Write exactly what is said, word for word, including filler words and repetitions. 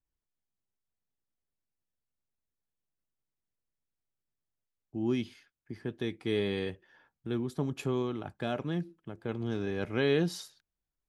Uy, fíjate que le gusta mucho la carne, la carne de res.